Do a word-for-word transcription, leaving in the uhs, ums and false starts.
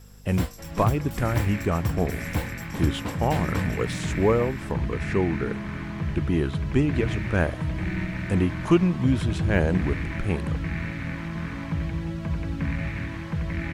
and by the time he got home, his arm was swelled from the shoulder to be as big as a bag, and he couldn't use his hand with the pain of it.